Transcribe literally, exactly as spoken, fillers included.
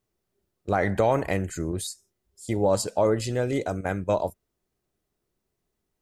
Like Don Andrews, he was originally a member of